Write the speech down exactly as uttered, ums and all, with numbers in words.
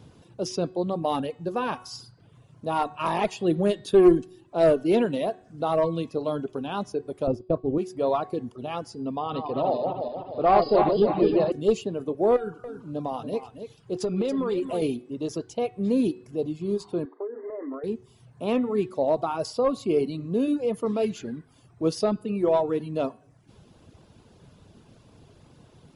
a simple mnemonic device. Now, I actually went to uh, the internet, not only to learn to pronounce it, because a couple of weeks ago I couldn't pronounce a mnemonic at all, but also to give you the definition of the word mnemonic. It's a memory aid. It is a technique that is used to improve memory and recall by associating new information with something you already know.